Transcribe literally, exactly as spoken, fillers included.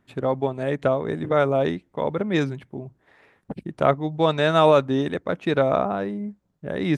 tirar o boné e tal, ele vai lá e cobra mesmo, tipo, e tá com o boné na aula dele é pra tirar e é isso.